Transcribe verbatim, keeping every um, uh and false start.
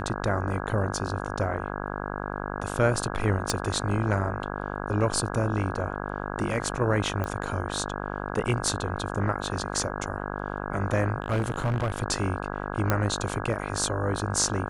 jotted down the occurrences of the day. The first appearance of this new land, the loss of their leader, the exploration of the coast, the incident of the matches, et cetera. And then, overcome by fatigue, he managed to forget his sorrows in sleep